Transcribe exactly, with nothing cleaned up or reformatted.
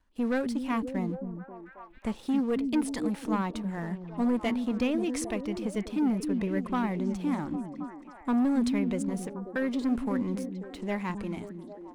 He wrote to Catherine that he would instantly fly to her, only that he daily expected his attendance would be required in town, on military business of urgent importance to their happiness.